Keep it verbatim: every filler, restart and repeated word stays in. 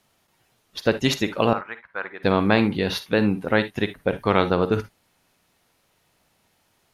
Statistik Alar Rikberg ja tema mängijast vend Rait Rikberg korraldavad õhtust